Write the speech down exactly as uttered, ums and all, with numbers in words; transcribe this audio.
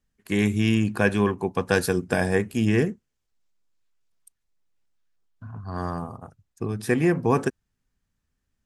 के ही काजोल को पता चलता है कि ये। हाँ, तो चलिए बहुत।